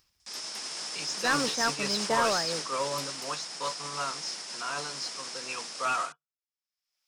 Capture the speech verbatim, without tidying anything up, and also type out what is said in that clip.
Za mu sha kunun dawa yau. Grow on the moist bottomlands and islands of the Niobrara.